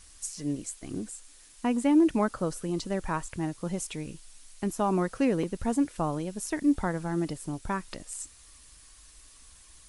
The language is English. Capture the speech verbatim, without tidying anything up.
in these things, I examined more closely into their past medical history, and saw more clearly the present folly of a certain part of our medicinal practice.